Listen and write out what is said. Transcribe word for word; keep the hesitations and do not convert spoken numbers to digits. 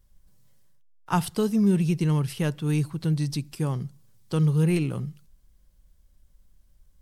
Αυτό δημιουργεί την ομορφιά του ήχου των τζιτζικιών, των γρύλων,